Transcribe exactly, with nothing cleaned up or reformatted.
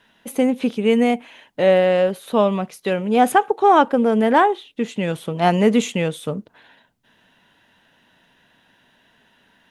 Senin fikrini, eee, sormak istiyorum. Ya, sen bu konu hakkında neler düşünüyorsun? Yani, ne düşünüyorsun?